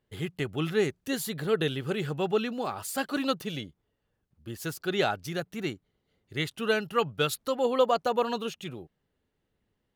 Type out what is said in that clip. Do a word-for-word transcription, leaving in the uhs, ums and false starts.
ଏହି ଟେବୁଲ୍‌ରେ ଏତେ ଶୀଘ୍ର ଡେଲିଭରି ହେବ ବୋଲି ମୁଁ ଆଶା କରିନଥିଲି, ବିଶେଷ କରି ଆଜି ରାତିରେ ରେଷ୍ଟୁରାଣ୍ଟର ବ୍ୟସ୍ତବହୁଳ ବାତାବରଣ ଦୃଷ୍ଟିରୁ।